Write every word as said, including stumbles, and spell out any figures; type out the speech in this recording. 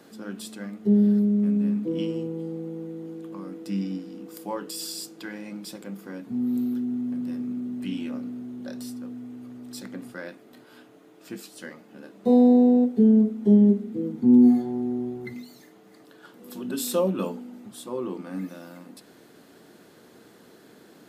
third string, and then E or D, fourth string, second fret, and then B on that's the second fret, fifth string. For the solo, solo man. Uh,